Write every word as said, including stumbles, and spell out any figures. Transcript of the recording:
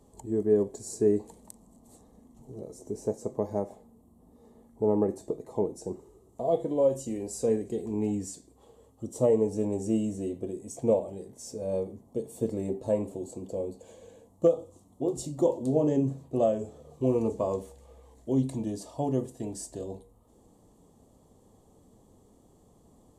you'll be able to see that's the setup I have. Then I'm ready to put the collets in. I could lie to you and say that getting these retainers in is easy, but it's not, and it's uh, a bit fiddly and painful sometimes. But once you've got one in below, one on above, all you can do is hold everything still,